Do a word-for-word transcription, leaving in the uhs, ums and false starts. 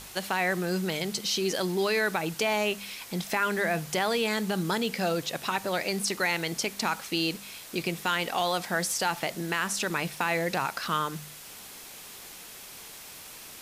the FIRE movement. She's a lawyer by day and founder of Delianne the Money Coach, a popular Instagram and TikTok feed. You can find all of her stuff at master my fire dot com.